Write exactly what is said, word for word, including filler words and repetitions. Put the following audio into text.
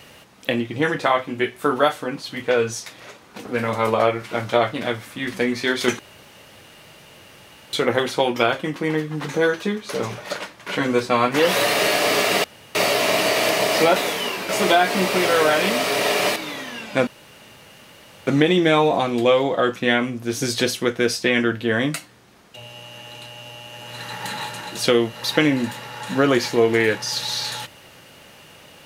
and you can hear me talking, but for reference, because they know how loud I'm talking, I have a few things here, so sort of household vacuum cleaner you can compare it to, so turn this on here. So that's, that's the vacuum cleaner running. Now, the mini mill on low R P M, this is just with this standard gearing. So spinning really slowly, it's